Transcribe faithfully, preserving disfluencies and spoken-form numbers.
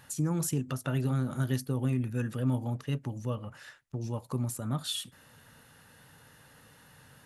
Sinon, s'ils passent par exemple un un restaurant, ils veulent vraiment rentrer pour voir, pour voir comment ça marche.